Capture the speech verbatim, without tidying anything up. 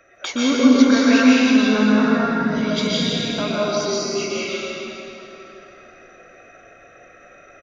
Two inscriptions remember the history of this institution.